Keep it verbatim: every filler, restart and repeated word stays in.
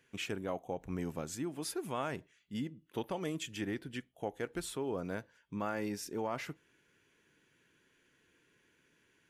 enxergar o copo meio vazio, você vai. E totalmente direito de qualquer pessoa, né? Mas eu acho